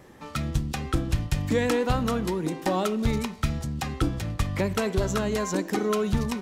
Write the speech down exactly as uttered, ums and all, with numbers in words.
Передо мной море пальмы, когда глаза я закрою,